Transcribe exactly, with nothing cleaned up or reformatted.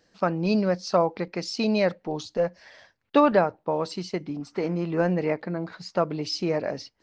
van nie noodsaaklike seniorposte totdat basiese dienste en die loonrekening gestabiliseer is.